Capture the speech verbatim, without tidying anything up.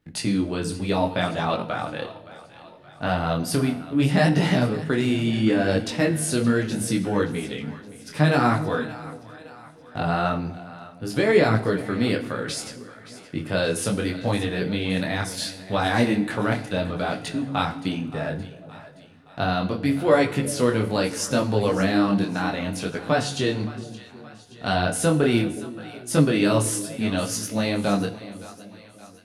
two was we all found out about it. Um, so we, we had to have a pretty uh, tense emergency board meeting. It's kind of awkward. Um, it was very awkward for me at first because somebody pointed at me and asked why I didn't correct them about Tupac being dead. Um, but before I could sort of like stumble around and not answer the question, uh, somebody somebody else, you know, slammed on the